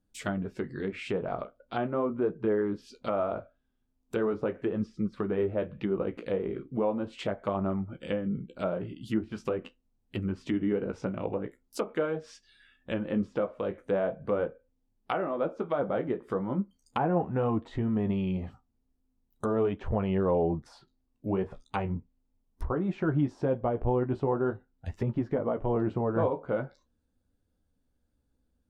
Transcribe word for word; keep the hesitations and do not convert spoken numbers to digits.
trying to figure his shit out. I know that there's uh there was like the instance where they had to do like a wellness check on him, and uh he was just like in the studio at S N L like, what's up guys, and and stuff like that. But I don't know, that's the vibe I get from him. I don't know too many early twenty year olds with, I'm pretty sure he's said bipolar disorder. I think he's got bipolar disorder. Oh, okay.